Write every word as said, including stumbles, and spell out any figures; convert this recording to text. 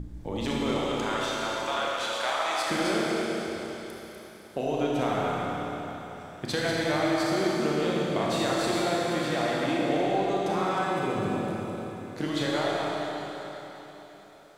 어, 이 정도 영어는 다 하시나 보다. good all the time. 제가 이제 God is good 그러면 마치 약속을 하는 듯이 아이들이 all the time 그러면 그리고 제가